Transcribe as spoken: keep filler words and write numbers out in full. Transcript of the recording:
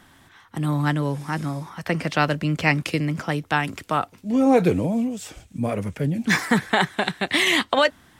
I know, I know, I know. I think I'd rather be in Cancun than Clydebank, but... Well, I don't know. It's a matter of opinion. What